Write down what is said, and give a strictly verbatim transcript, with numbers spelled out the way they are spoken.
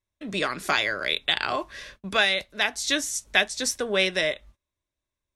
be on fire right now. But that's just that's just the way that